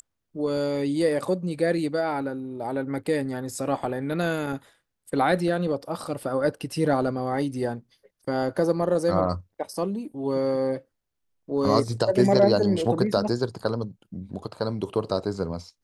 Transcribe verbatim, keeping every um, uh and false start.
وياخدني جري بقى على ال- على المكان يعني الصراحة، لأن أنا في العادي يعني بتأخر في أوقات كتيرة على مواعيدي يعني. فكذا مرة زي ما اه بتحصل لي و... انا قصدي وكذا مرة تعتذر، أنزل يعني من مش ممكن الأتوبيس مثلا. تعتذر تكلم، ممكن تكلم الدكتور تعتذر مثلا.